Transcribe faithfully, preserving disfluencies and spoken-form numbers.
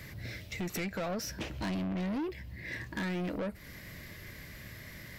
two, three girls. I am married. I work